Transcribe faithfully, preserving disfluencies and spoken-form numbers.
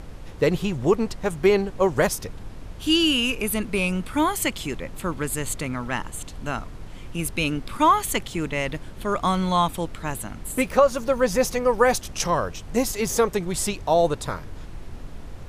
then he wouldn't have been arrested. He isn't being prosecuted for resisting arrest, though. He's being prosecuted for unlawful presence. Because of the resisting arrest charge. This is something we see all the time.